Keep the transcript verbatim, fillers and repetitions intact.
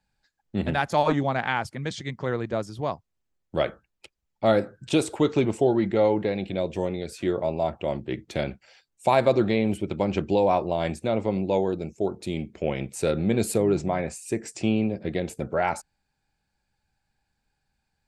Mm-hmm. And that's all you want to ask. And Michigan clearly does as well. Right. All right. Just quickly before we go, Danny Kanell joining us here on Locked On Big Ten. Five other games with a bunch of blowout lines, none of them lower than fourteen points. Uh, Minnesota's minus sixteen against Nebraska.